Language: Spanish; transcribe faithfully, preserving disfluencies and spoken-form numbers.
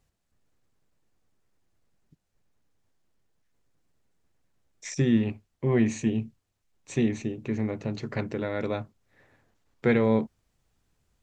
Sí, uy, sí, sí, sí, que suena tan chocante, la verdad. Pero